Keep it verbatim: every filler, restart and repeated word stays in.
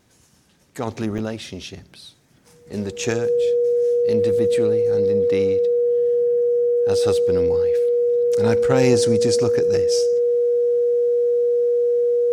godly relationships in the church, individually and indeed as husband and wife. And I pray as we just look at this,